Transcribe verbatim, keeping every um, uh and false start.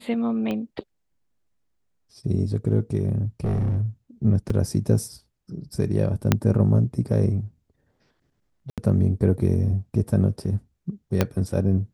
ese momento. Sí, yo creo que, que nuestras citas sería bastante romántica y yo también creo que, que esta noche voy a pensar en